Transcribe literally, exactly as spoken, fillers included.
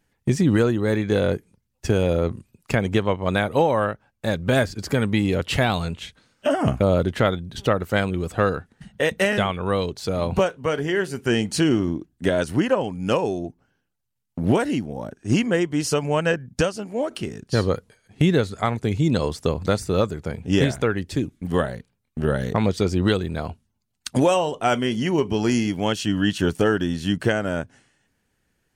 Is he really ready to to kind of give up on that? Or at best, it's going to be a challenge oh. uh, to try to start a family with her and, and, down the road. So, but but here's the thing, too, guys. We don't know what he wants. He may be someone that doesn't want kids. Yeah, but he doesn't. I don't think he knows, though. That's the other thing. Yeah. He's thirty-two. Right, right. How much does he really know? Well, I mean, you would believe once you reach your thirties, you kind of